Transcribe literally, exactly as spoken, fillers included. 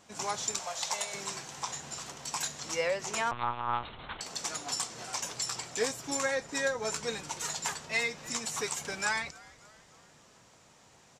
Washing machine. There's yum. This school right here was built in eighteen sixty-nine.